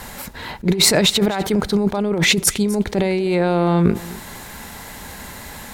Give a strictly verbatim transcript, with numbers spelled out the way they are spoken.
Když se ještě vrátím k tomu panu Rošickému, který